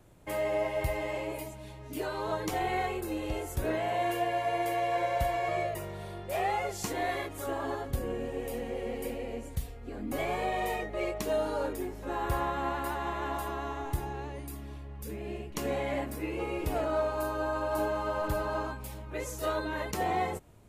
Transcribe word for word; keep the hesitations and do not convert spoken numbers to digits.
Your name is great, ancient of days. Your name be glorified. Break every yoke, restore my destiny.